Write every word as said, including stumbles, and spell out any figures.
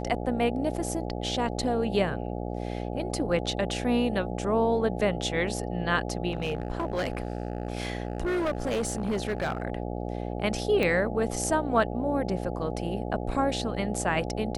stopped at the magnificent Chateau Young, into which a train of droll adventures, not to be made public, threw a place in his regard, and here, with somewhat more difficulty, a partial insight into